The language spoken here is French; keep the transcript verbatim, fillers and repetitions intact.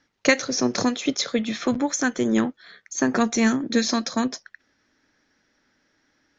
quatre cent trente-huit rue du Faubourg Saint-Aignan, cinquante et un, deux cent trente,